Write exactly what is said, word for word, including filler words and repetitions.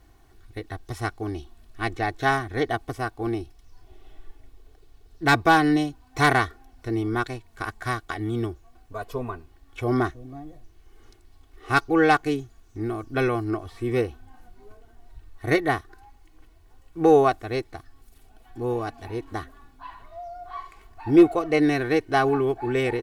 Reda pesakuni aja-aja reda pesakuni dabane tara tani make ka ka nino ba coman coma hakul laki no dalo no sive reda boat reta boat reta miu ko dener reta ulu ulere